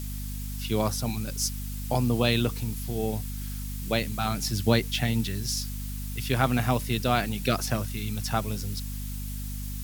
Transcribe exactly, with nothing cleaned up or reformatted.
if you are someone that's on the way looking for weight imbalances, weight changes, if you're having a healthier diet and your gut's healthier, your metabolism's